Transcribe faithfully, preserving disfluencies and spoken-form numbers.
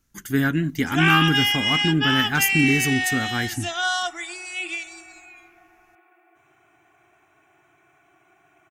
werden, die Annahme der Verordnung bei der ersten Lesung zu erreichen.